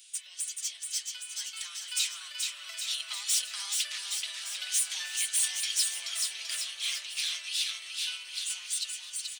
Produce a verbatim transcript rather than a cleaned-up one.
It's best to just to look like Donald Trump. He also also quoted a murderous thug and said his war on Ukraine had become a human disaster.